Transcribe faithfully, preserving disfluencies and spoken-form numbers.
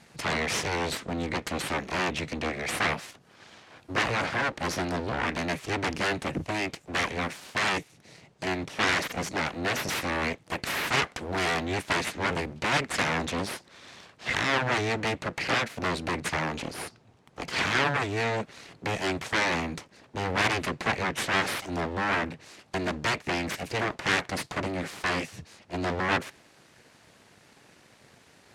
Tyler says when you get to a certain age, you can do it yourself. But your hope is in the Lord, and if you begin to think that your faith in Christ is not necessary except when you face really big challenges, how will you be prepared for those big challenges? Like, how will you be inclined, be ready to put your trust in the Lord in the big things if you don't practice putting your faith in the Lord